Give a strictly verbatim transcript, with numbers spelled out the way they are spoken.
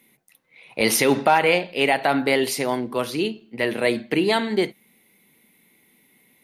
El seu pare era també el segon cosí del rei Príam de Tiro.